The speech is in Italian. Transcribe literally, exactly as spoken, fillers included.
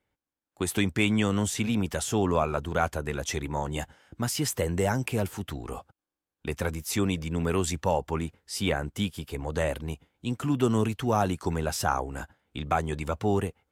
Questo impegno non si limita solo alla durata della cerimonia, ma si estende anche al futuro. Le tradizioni di numerosi popoli, sia antichi che moderni, includono rituali come la sauna, il bagno di vapore